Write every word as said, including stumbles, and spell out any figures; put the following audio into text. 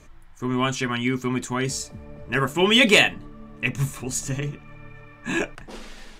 Fool me once, shame on you. Fool me twice. Never fool me again. April Fool's Day.